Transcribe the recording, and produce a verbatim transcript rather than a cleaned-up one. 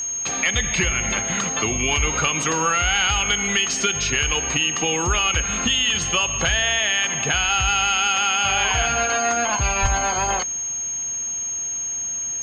And a gun, the one who comes around and makes the gentle people run. He's the bad guy.